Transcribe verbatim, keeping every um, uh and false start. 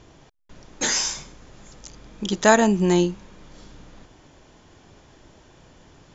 guitar and ней